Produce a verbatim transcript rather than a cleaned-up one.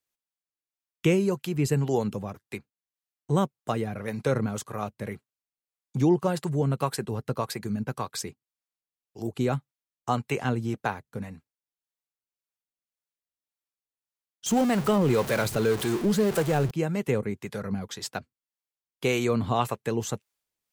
Keijo Kivisen luontovartti. Lappajärven törmäyskraatteri. Julkaistu vuonna kaksituhattakaksikymmentäkaksi. Lukija Antti L J Pääkkönen. Suomen kallioperästä löytyy useita jälkiä meteoriittitörmäyksistä. Keijon haastattelussa